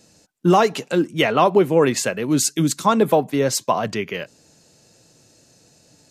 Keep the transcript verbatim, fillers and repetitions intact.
Like, yeah, like we've already said, it was it was kind of obvious, but I dig it.